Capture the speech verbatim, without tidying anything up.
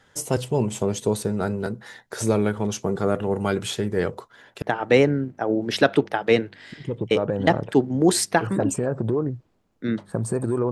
saçma olmuş sonuçta, o senin annen, kızlarla konuşman kadar normal bir şey de yok. تعبان او مش لابتوب تعبان. لابتوب إيه، تعبان يا معلم. لابتوب مستعمل. الخمسينات دول، مم. الخمسينات دول